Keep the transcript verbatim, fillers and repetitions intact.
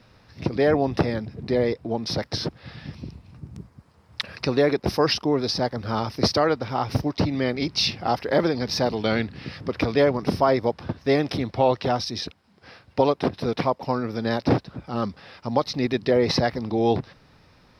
Kildare one ten, Derry one six. Kildare got the first score of the second half. They started the half fourteen men each after everything had settled down, but Kildare went five up. Then came Paul Cassidy's bullet to the top corner of the net. Um, a much needed Derry second goal.